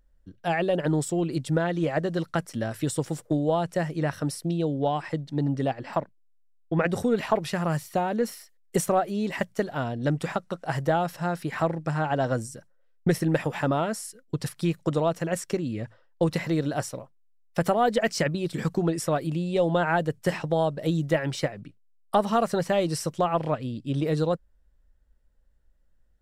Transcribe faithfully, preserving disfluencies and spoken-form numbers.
أعلن عن وصول إجمالي عدد القتلى في صفوف قواته إلى خمسمئة وواحد من اندلاع الحرب. ومع دخول الحرب شهرها الثالث، إسرائيل حتى الآن لم تحقق أهدافها في حربها على غزة، مثل محو حماس وتفكيك قدراتها العسكرية أو تحرير الأسرى. فتراجعت شعبية الحكومة الإسرائيلية وما عادت تحظى بأي دعم شعبي. أظهرت نتائج استطلاع الرأي اللي أجرت